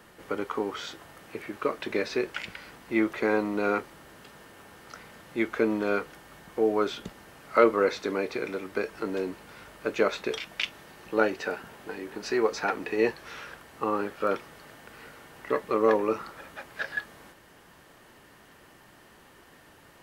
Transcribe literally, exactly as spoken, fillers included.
but of course if you've got to guess it, you can uh, you can uh, always overestimate it a little bit and then adjust it later. Now you can see what's happened here. I've uh, dropped the roller